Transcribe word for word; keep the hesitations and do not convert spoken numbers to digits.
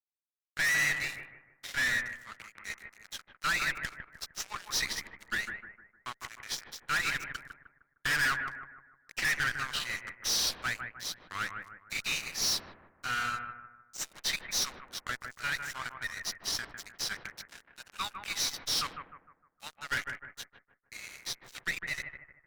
very, very fucking good. I am four sixty-three. I am now the camera last year explains, right? It is um, fourteen songs over thirty-five minutes and seventeen seconds. The longest song on the record is three minutes